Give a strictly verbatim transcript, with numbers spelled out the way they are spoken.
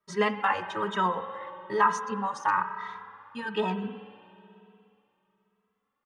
led by Jojo Lastimosa. You again.